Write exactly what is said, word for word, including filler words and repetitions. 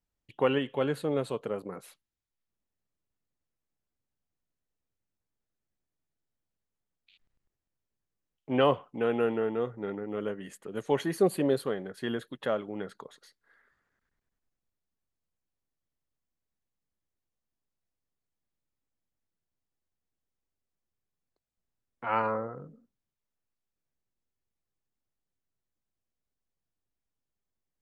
¿Y cuál- y cuáles son las otras más? No, no, no, no, no, no, no, no la he visto. The Four Seasons sí me suena, sí le he escuchado algunas cosas. Ah,